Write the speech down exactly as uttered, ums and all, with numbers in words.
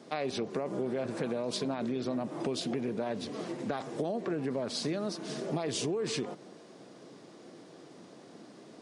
O próprio governo federal sinaliza na possibilidade da compra de vacinas, mas hoje